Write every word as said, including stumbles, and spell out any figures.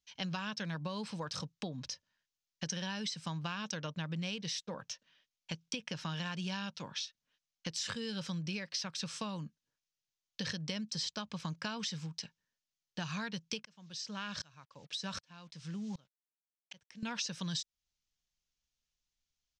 en water naar boven wordt gepompt. Het ruisen van water dat naar beneden stort. Het tikken van radiators. Het scheuren van Dirk's saxofoon. De gedempte stappen van kousenvoeten. De harde tikken van beslagen hakken op zacht houten vloeren. Het knarsen van een